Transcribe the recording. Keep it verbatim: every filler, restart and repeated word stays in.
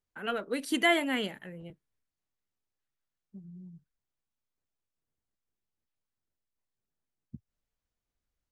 เราแบบเว้ยคิดได้ยังไงอ่ะอะไรเงี้ยอืม